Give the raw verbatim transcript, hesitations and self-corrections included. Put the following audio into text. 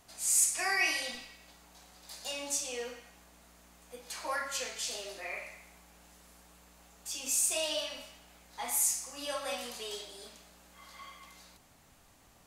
scurried into the torture chamber to save a squealing baby.